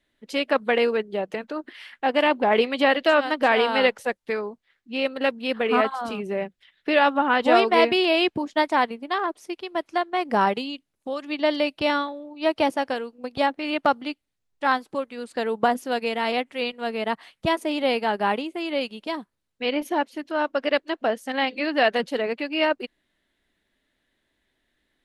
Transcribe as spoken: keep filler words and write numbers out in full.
छह कप बड़े बन जाते हैं, तो अगर आप गाड़ी में जा रहे हो तो आप अच्छा अपना अच्छा। गाड़ी में रख सकते हो। ये मतलब ये बढ़िया हाँ, चीज है। फिर आप वहां वही मैं जाओगे। भी यही पूछना चाह रही थी ना आपसे कि मतलब मैं गाड़ी फोर व्हीलर लेके आऊं या कैसा करूं, या फिर ये पब्लिक ट्रांसपोर्ट यूज करूं, बस वगैरह या ट्रेन वगैरह, क्या सही रहेगा, गाड़ी सही रहेगी क्या? मेरे हिसाब से तो आप अगर अपना पर्सनल आएंगे तो ज्यादा अच्छा रहेगा, क्योंकि आप